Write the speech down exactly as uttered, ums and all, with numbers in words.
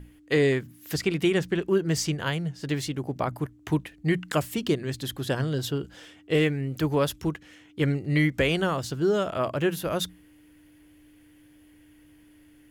øh, forskellige dele af spillet ud med sine egne. Så det vil sige, at du kunne bare kunne putte nyt grafik ind, hvis det skulle se anderledes ud. Øh, du kunne også putte jamen, nye baner og så videre, og, og det er du så også